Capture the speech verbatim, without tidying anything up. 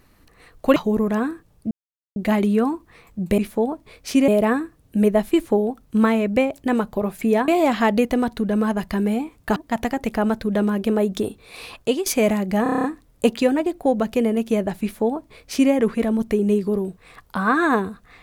Kũrĩ hũrũra, ngario, mbegũ, cirera, mĩthabibũ, maembe na makorobia. Rĩrĩa yahandĩte matunda ma thakame gatagatĩ ka matunda mangĩ maingĩ. Ĩgĩceranga, ĩkĩona gĩkũmba kĩnene kĩa thabibũ cireruhĩra mũtĩ-inĩ igũrũ. Ah!